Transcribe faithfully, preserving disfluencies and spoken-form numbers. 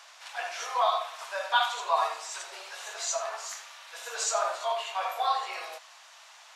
and drew up their battle lines to meet the Philistines. The Philistines occupied one hill